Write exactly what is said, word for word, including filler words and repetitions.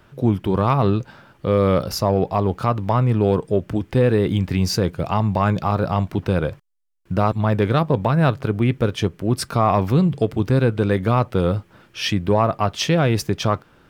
cultural s-au alocat banilor o putere intrinsecă. Am bani, am putere. Dar mai degrabă banii ar trebui percepuți ca având o putere delegată și doar aceea este cea